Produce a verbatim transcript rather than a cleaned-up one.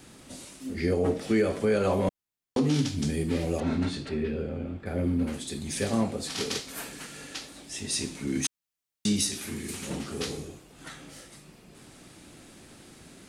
J'ai repris après à l'harmonie, mais bon, l'harmonie c'était euh, quand même c'était différent parce que c'est plus, c'est plus, donc euh,